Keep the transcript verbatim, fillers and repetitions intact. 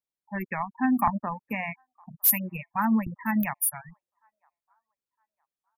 去咗香港島嘅同盛椰灣泳灘游水。